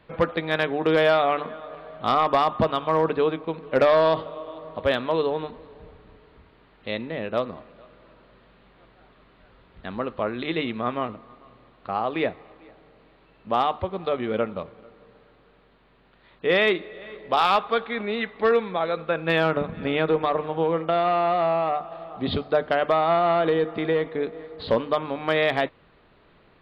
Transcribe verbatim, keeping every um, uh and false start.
പെട്ടിങ്ങനെ കൂടുകയാണ്. ആ ബാപ്പ നമ്മളോട് ചോദിക്കും, എടോ. അപ്പൊ നമ്മക്ക് തോന്നും, എന്നെ എടോന്നോ? നമ്മൾ പള്ളിയിലെ ഇമാമാണ്, കാളിയ. ബാപ്പക്കെന്തോ വിവരമുണ്ടോ? ഏയ്, ബാപ്പക്ക് നീ ഇപ്പോഴും മകൻ തന്നെയാണ്, നീ അത് മറന്നു പോകണ്ട. വിശുദ്ധ കഅബാലയത്തിലേക്ക് സ്വന്തം ഉമ്മയെ